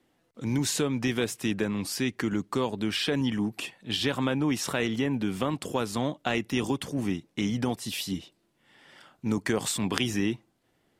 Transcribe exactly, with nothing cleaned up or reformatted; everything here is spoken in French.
Nous sommes dévastés d'annoncer que le corps de Shani Louk, germano-israélienne de vingt-trois ans, a été retrouvé et identifié. Nos cœurs sont brisés.